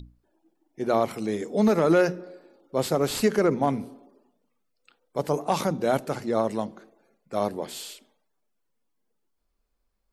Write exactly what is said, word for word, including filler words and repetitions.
het daar gelê. Onder hulle was daar 'n sekere man, wat al agt en dertig jaar lank daar was.